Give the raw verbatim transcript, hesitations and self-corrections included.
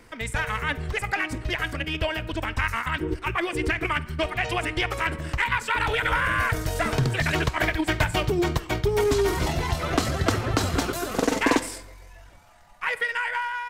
Miss Ann, this is Galant, the hand for the D, don't let go to Bantan. Alba Rosie Gentleman, don't forget Josie Diapasan. Hey, I'm sure that we are the one. So, let's a little American music that's so cool. Cool. Yes! Are you feeling irate?